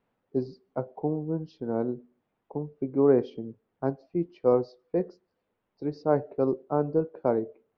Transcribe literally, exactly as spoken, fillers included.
is a conventional configuration and features fixed tricycle undercarriage.